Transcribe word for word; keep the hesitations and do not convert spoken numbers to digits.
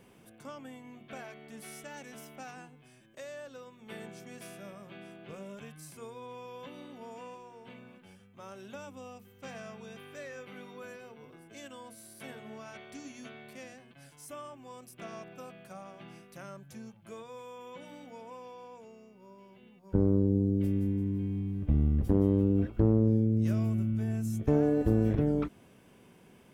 Coming back dissatisfied, elementary son, but it's so. My love affair with everywhere was innocent. Why do you care? Someone start the car, time to go. You're the best I know.